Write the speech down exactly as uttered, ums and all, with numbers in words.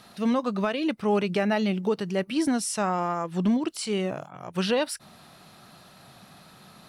Вы много говорили про региональные льготы для бизнеса в Удмуртии, в Ижевске.